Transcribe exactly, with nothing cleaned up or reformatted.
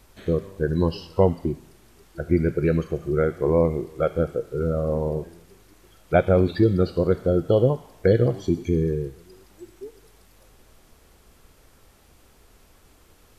tenemos config. Aquí le podríamos configurar el color. La, tra la, la traducción no es correcta del todo, pero sí que